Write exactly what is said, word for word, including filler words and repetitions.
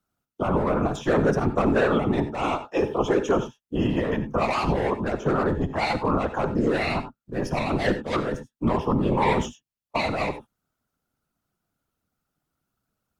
La Gobernación de Santander lamenta estos hechos y en trabajo de acción unificada con la alcaldía de Sabana de Torres nos unimos para